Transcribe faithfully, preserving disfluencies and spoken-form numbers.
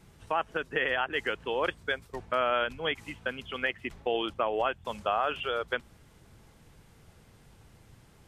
față de alegători, pentru că nu există niciun exit poll sau alt sondaj pentru